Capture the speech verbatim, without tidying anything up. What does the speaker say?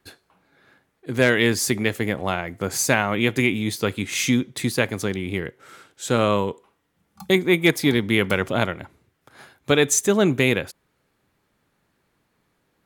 there is significant lag. The sound, you have to get used to, like, you shoot, two seconds later you hear it. So it, it gets you to be a better player. I don't know. But it's still in beta.